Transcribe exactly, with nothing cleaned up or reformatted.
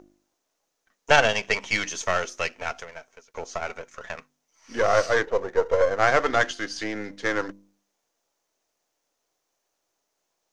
Not anything huge as far as like not doing that physical side of it for him. Yeah, I, I totally get that, and I haven't actually seen Tanner